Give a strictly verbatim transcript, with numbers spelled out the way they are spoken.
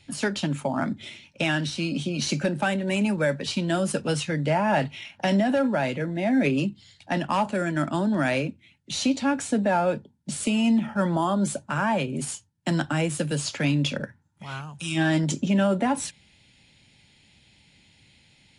searching for him, and she he she couldn't find him anywhere, but she knows it was her dad. Another writer, Mary, an author in her own right, she talks about seeing her mom's eyes in the eyes of a stranger. Wow. And, you know, that's